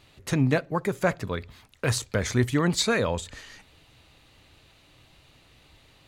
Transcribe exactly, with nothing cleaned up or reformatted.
To network effectively, especially if you're in sales,